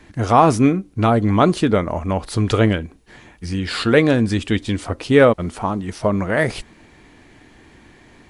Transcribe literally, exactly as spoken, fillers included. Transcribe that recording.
Rasen neigen manche dann auch noch zum Drängeln. Sie schlängeln sich durch den Verkehr, dann fahren die von rechts